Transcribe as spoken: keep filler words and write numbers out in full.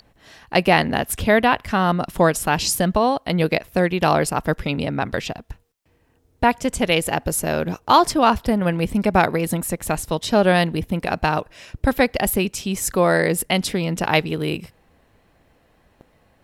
Again, that's care.com forward slash simple, and you'll get thirty dollars off a premium membership. Back to today's episode. All too often when we think about raising successful children, we think about perfect S A T scores, entry into Ivy League